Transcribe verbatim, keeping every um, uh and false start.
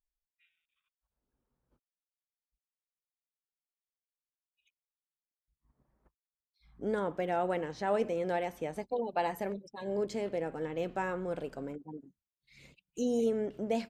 No, pero bueno, ya voy teniendo varias ideas. Es como para hacer un sándwich, pero con la arepa, muy rico, me encanta. Y mm,